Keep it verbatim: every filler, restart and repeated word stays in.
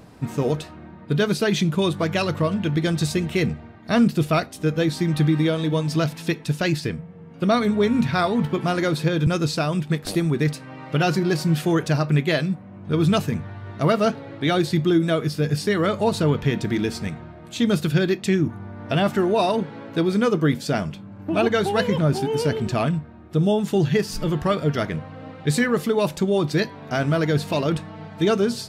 and thought. The devastation caused by Galakrond had begun to sink in, and the fact that they seemed to be the only ones left fit to face him. The mountain wind howled, but Malygos heard another sound mixed in with it, but as he listened for it to happen again, there was nothing. However, the Icy Blue noticed that Ysera also appeared to be listening. She must have heard it too, and after a while, there was another brief sound. Malygos recognised it the second time, the mournful hiss of a proto-dragon. Ysera flew off towards it, and Malygos followed. The others,